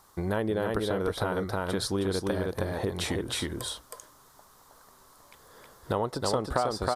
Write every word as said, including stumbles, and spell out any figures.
ninety-nine percent of the time, time just leave just it at leave that, it at that and hit choose. choose. Now once it's now, done processing,